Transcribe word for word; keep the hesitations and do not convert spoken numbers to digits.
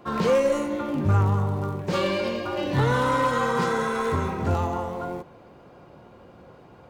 Ding dong, ding dong.